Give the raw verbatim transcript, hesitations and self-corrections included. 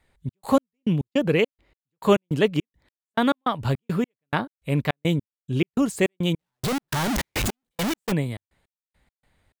ᱡᱚᱠᱷᱚᱱ ᱫᱤᱱ ᱢᱩᱪᱟᱹᱫ ᱨᱮ ᱡᱚᱠᱷᱚᱱ ᱤᱧ ᱞᱟᱹᱜᱤᱫ ᱥᱟᱱᱟᱢᱟᱜ ᱵᱷᱟᱜᱮ ᱦᱩᱭ ᱟᱠᱟᱱᱟ ᱮᱱᱠᱷᱟᱱ ᱤᱧ ᱞᱤᱴᱷᱩᱨ ᱥᱮᱨᱮᱧ ᱤᱧ ᱟᱸᱡᱚᱢ ᱞᱮᱠᱷᱟᱱ ᱤᱧ ᱮᱱᱮᱡ ᱥᱟᱱᱟᱧᱟ ᱾